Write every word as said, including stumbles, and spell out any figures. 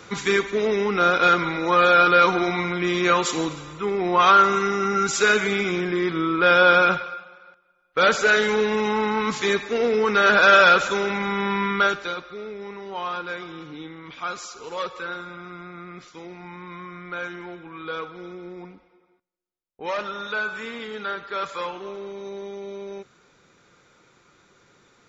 ينفقون أموالهم ليصدوا عن سبيل الله فسينفقونها ثم تكون عليهم حسرة ثم يغلبون والذين كفروا